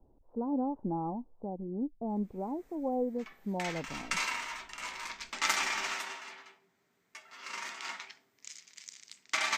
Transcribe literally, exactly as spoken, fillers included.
"Slide off now," said he, and drive away the smaller boy.